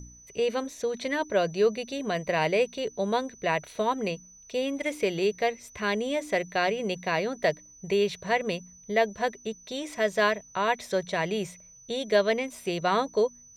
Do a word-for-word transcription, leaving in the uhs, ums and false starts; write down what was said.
एवं सूचना प्रौद्योगिकी मंत्रालय के उमंग प्लेटफ़ॉर्म ने केंद्र से लेकर स्थानीय सरकारी निकायों तक देश भर में लगभग इक्कीस हजार आठ सौ चालीस ई गवर्नेंस सेवाओं को